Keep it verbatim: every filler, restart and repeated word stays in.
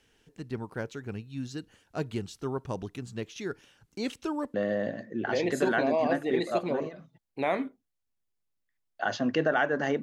The Democrats are going to use it against the Republicans next year. If the Rep- عشان كده العدد هناك هيبقى قليل. نعم عشان كده العدد هيبقى